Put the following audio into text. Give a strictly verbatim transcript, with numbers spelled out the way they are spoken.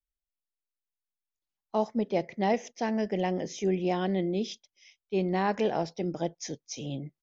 Auch mit der Kneifzange gelang es Juliane nicht, den Nagel aus dem Brett zu ziehen.